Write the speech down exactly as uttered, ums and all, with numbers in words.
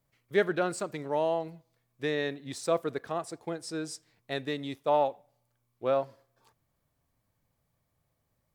Have you ever done something wrong, then you suffered the consequences, and then you thought, well,